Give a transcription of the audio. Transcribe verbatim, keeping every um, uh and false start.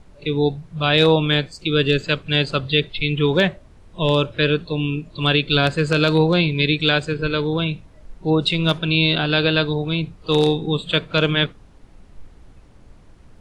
कि वो bio maths की वजह से अपने सब्जेक्ट चेंज हो गए और फिर तुम तुम्हारी क्लासेस अलग हो गई, मेरी क्लासेस अलग हो गई, कोचिंग अपनी अलग अलग हो गई, तो उस चक्कर में